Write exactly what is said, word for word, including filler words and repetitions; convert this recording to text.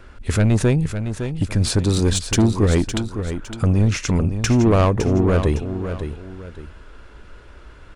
If anything, if anything, he considers this too great, and the instrument too loud already.